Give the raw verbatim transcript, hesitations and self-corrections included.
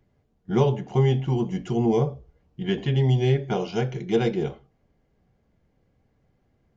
Lors du premier tour du tournoi, il est éliminé par Jack Gallagher.